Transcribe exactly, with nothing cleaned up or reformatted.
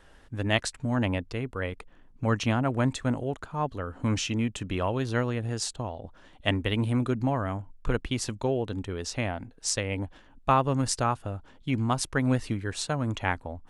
The next morning at daybreak, Morgiana went to an old cobbler whom she knew to be always early at his stall, and bidding him good morrow, put a piece of gold into his hand, saying, "Baba Mustapha, you must bring with you your sewing tackle,